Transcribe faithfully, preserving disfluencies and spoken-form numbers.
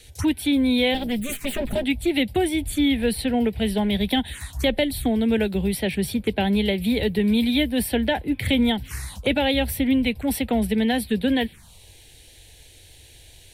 Poutine hier. Des discussions productives et positives selon le président américain qui appelle son homologue russe à, je cite, épargner la vie de milliers de soldats ukrainiens. Et par ailleurs, c'est l'une des conséquences des menaces de Donald Trump.